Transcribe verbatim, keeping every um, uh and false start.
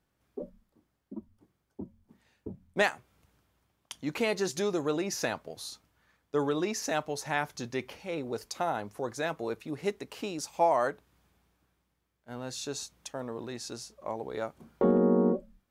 Now, you can't just do the release samples. The release samples have to decay with time. For example, if you hit the keys hard, and let's just turn the releases all the way up.